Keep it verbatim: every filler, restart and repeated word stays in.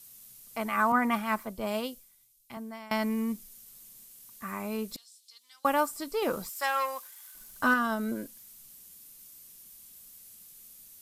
an hour and a half a day, and then I just didn't know what else to do. So, um,